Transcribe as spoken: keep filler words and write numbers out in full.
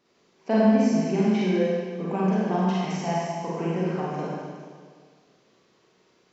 families with young children were granted lounge access for greater comfort